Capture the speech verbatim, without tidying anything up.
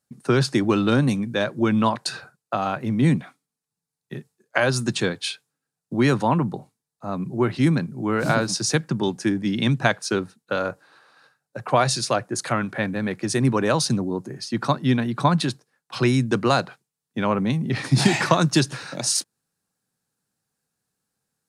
firstly, we're learning that we're not uh, immune. It, as the church, we are vulnerable. Um, we're human. We're as susceptible to the impacts of uh, a crisis like this current pandemic as anybody else in the world is. You can't, you know, you can't just plead the blood. You know what I mean? You, you can't just